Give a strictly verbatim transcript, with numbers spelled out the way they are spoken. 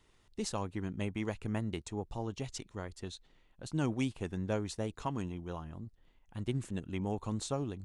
This argument may be recommended to apologetic writers as no weaker than those they commonly rely on, and infinitely more consoling.